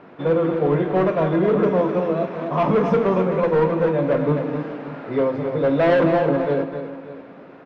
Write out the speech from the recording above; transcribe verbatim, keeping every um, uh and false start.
എല്ലാവരും ഒരു കോഴിക്കോട് നലുവീരോട് നോക്കുന്ന ആവേശത്തോട് നിങ്ങൾ നോക്കുന്നത് ഞാൻ കണ്ടു. ഈ അവസരത്തിൽ എല്ലാവർക്കും